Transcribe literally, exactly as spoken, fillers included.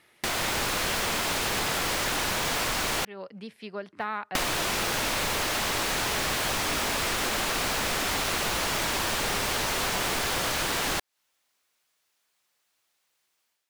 Difficoltà